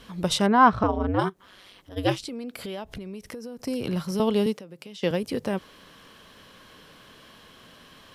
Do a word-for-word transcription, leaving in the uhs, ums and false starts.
בשנה האחרונה הרגשתי מין קריאה פנימית כזאת לחזור להיות איתה בקשר. ראיתי אותה